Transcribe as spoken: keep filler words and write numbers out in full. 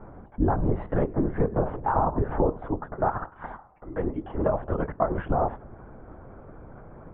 Lange Strecken fährt das Paar bevorzugt nachts, wenn die Kinder auf der Rückbank schlafen.